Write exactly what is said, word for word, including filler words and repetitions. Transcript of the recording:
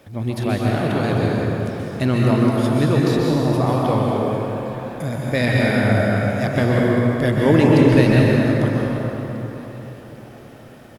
nog niet gelijk een auto hebben. En om dan gemiddeld een auto uh, per, uh, ja, per, per woning te plannen.